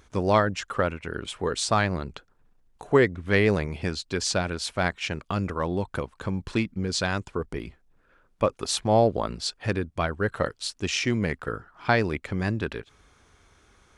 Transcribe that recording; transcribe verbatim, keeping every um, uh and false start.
The large creditors were silent, Quig veiling his dissatisfaction under a look of complete misanthropy. But the small ones, headed by Rickarts, the shoemaker, highly commended it.